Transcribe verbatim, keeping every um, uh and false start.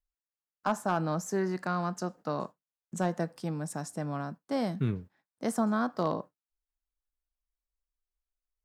朝の数時間はちょっと在宅勤務させてもらって、うん、でその後